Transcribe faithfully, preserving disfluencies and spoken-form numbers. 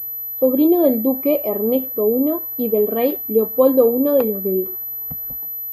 Sobrino del duque Ernesto I y del rey Leopoldo I de los belgas.